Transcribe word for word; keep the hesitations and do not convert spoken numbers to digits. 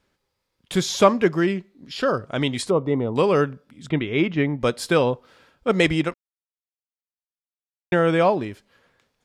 To some degree, sure. I mean, you still have Damian Lillard. He's going to be aging, but still, but maybe you don't. Or they all leave.